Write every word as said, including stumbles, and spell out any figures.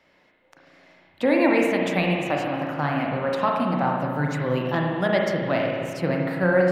During a recent training session with a client, we were talking about the virtually unlimited ways to encourage